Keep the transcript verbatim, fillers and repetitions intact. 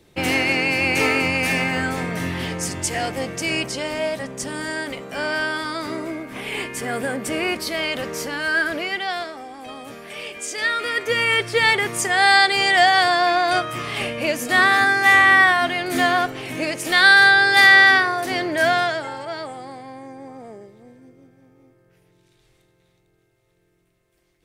So tell the D J to turn it up. Tell the D J to turn it up. Tell the D J to turn it up. It's not loud enough. It's not loud enough.